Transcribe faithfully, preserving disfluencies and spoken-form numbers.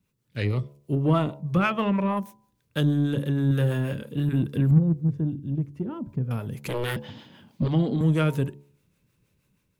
أيوة. وبعض الأمراض المود مثل الاكتئاب كذلك، إنه مو مو قادر